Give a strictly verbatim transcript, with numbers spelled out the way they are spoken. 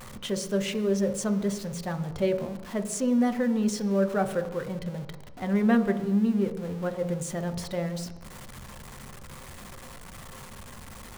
just though she was at some distance down the table, had seen that her niece and Lord Rufford were intimate, and remembered immediately what had been said upstairs.